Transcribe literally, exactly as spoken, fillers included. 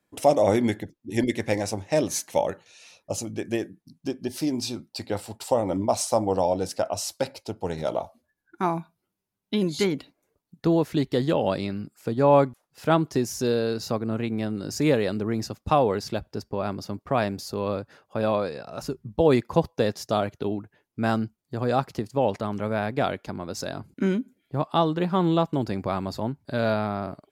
fortfarande har hur mycket, hur mycket pengar som helst kvar. Alltså det, det, det, det finns ju, tycker jag, fortfarande en massa moraliska aspekter på det hela. Ja, indeed. Då flikar jag in, för jag fram tills eh, Sagan om ringen-serien The Rings of Power släpptes på Amazon Prime, så har jag, alltså bojkotta är ett starkt ord, men jag har ju aktivt valt andra vägar, kan man väl säga. Mm. Jag har aldrig handlat någonting på Amazon. Eh,